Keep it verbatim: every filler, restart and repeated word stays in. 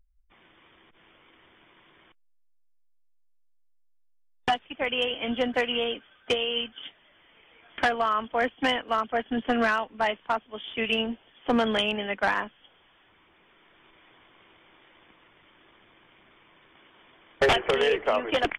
Rescue thirty-eight, Engine thirty-eight, stage for law enforcement. Law enforcement's en route. Advise possible shooting. Someone laying in the grass. Engine thirty-eight, copy.